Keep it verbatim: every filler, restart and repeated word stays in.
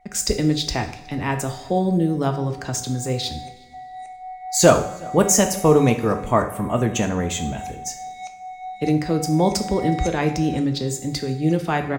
text-to-image tech and adds a whole new level of customization. So, what sets PhotoMaker apart from other generation methods? It encodes multiple input I D images into a unified